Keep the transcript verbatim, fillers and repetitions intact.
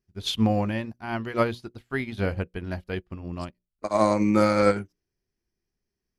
this morning and realised that the freezer had been left open all night. Oh no.